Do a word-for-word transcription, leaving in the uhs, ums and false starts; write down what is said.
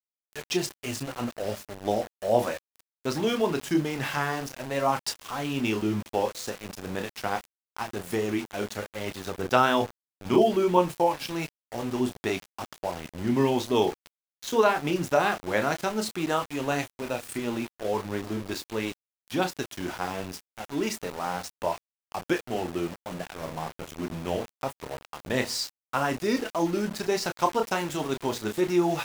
there just isn't an awful lot of it. There's loom on the two main hands, and there are tiny loom plots set into the minute track at the very outer edges of the dial. No loom, unfortunately, on those big applied numerals though. So that means that when I turn the speed up, you're left with a fairly ordinary loom display, just the two hands, at least they last, but a bit more loom on the hour markers would not have gone amiss. And I did allude to this a couple of times over the course of the video,